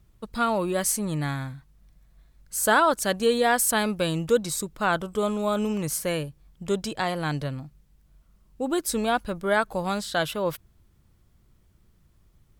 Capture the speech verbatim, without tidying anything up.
Pepa wɔ wiase nyinaa. Saa ɔtadeɛ yi asan bɛn Dodi Super dodo no anum ne sɛ Dodi Island no. Wobetumi apɛbrɛ akɔ hɔ nsrahwɛ wɔ